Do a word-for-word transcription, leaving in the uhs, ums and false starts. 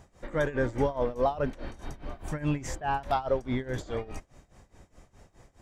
credit as well. A lot of friendly staff out over here, so